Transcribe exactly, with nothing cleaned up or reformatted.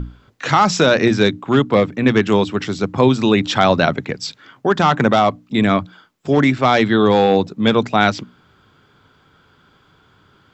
CASA is a group of individuals which are supposedly child advocates. We're talking about, you know, forty-five-year-old middle-class